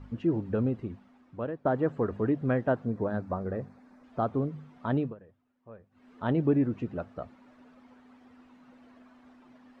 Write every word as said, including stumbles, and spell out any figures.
आमची उड्डमेथी बरे ताजे फडफडीत मेळटात न्ही गोंयांत बांगडे, तातूंत आनी बरें, हय आनी बरी रुचीक लागता.